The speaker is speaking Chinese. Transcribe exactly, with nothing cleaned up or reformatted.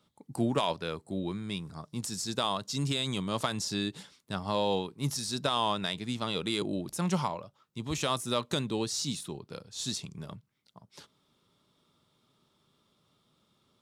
古老的古文明哈，你只知道今天有没有饭吃，然后你只知道哪个地方有猎物，这样就好了，你不需要知道更多细琐的事情呢？